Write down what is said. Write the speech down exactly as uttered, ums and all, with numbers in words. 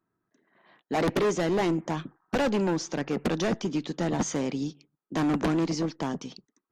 La ripresa è lenta, però dimostra che progetti di tutela seri danno buoni risultati.